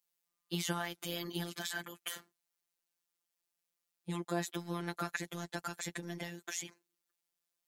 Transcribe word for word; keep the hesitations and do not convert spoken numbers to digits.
Isoäitien iltasadut. Julkaistu vuonna kaksituhattakaksikymmentäyksi.